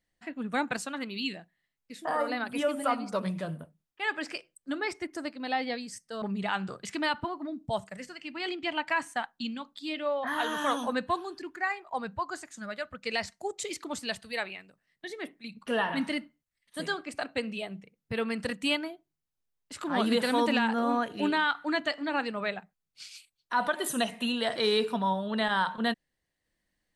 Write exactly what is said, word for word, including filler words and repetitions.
como si fueran personas de mi vida. Es un Ay, problema. Que Dios es que me santo, visto... me encanta. Claro, pero es que no me es esto de que me la haya visto mirando. Es que me la pongo como un podcast. Esto de que voy a limpiar la casa y no quiero... Ah. A lo mejor o me pongo un True Crime o me pongo Sexo en Nueva York porque la escucho y es como si la estuviera viendo. No sé si me explico. Claro. Me entre... No sí. tengo que estar pendiente, pero me entretiene. Es como Ahí literalmente la, un, y... una, una, una radionovela. Aparte es una estilo, es eh, como una... una...